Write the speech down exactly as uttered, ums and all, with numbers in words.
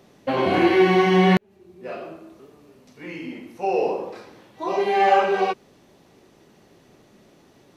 Yeah. Three, four.